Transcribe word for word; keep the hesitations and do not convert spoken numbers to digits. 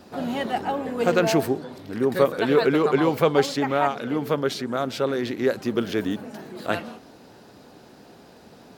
هذا أول هذا نشوفه اليوم ف... اليوم فما اجتماع اليوم فما اجتماع إن شاء الله يأتي بالجديد.